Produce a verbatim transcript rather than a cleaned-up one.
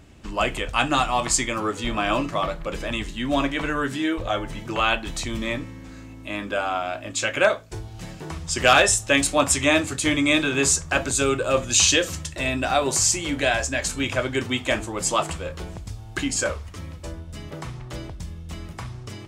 like it. I'm not obviously going to review my own product, but if any of you want to give it a review, I would be glad to tune in and uh, and check it out. So guys, thanks once again for tuning in to this episode of The Shift, and I will see you guys next week. Have a good weekend for what's left of it. Peace out.